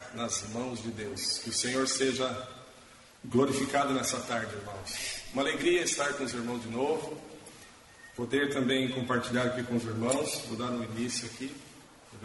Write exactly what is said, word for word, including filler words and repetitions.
nas mãos de Deus. Que o Senhor seja glorificado nessa tarde, irmãos. Uma alegria estar com os irmãos de novo, poder também compartilhar aqui com os irmãos. Vou dar um início aqui.